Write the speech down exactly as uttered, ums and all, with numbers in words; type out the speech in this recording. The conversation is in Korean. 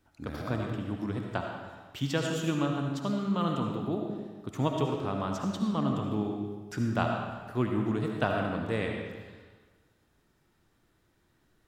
그러니까 네. 북한이 이렇게 요구를 했다. 비자 수수료만 한 천만 원 정도고 그 종합적으로 다 한 삼천만 원 정도 든다. 그걸 요구를 했다라는 건데